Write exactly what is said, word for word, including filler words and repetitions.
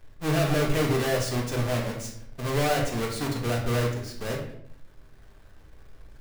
We have located air sorts and hangers, a variety of suitable apparatus, right?